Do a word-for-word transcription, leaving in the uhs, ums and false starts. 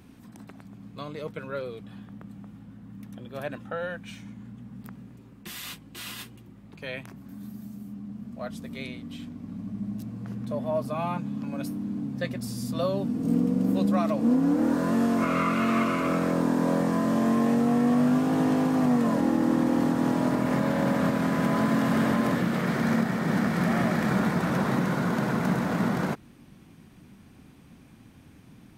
lonely open road. I'm gonna go ahead and purge. Okay. Watch the gauge. Tow haul's on. I'm gonna take it slow, full throttle.